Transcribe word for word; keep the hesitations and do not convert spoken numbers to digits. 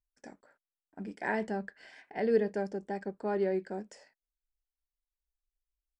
akik álltak, előre tartották a karjaikat.